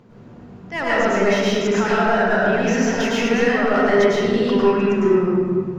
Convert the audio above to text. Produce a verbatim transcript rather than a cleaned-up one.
That was when she discovered the abuse her children were allegedly going through.